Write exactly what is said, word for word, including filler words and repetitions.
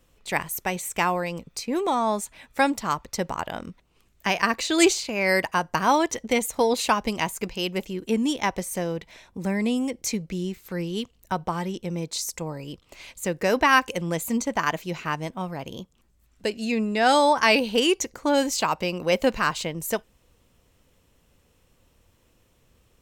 dress by scouring two malls from top to bottom. I actually shared about this whole shopping escapade with you in the episode, Learning to Be Free, a Body Image Story. So go back and listen to that if you haven't already. But you know I hate clothes shopping with a passion, so